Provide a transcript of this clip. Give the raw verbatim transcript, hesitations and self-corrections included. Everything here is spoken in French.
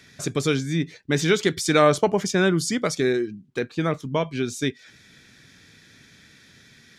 C'est pas ça que je dis. Mais c'est juste que pis c'est dans le sport professionnel aussi, parce que t'es impliqué dans le football, puis je le sais.